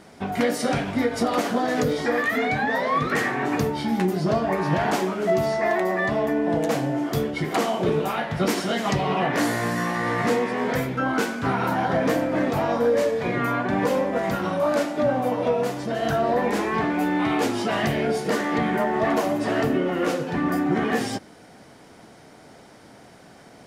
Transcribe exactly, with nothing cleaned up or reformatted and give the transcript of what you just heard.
Guess that guitar player said goodbye. She was always happy with a song. She always liked to sing along. There was a late one night in the lobby of the California Hotel. I changed to be a bartender.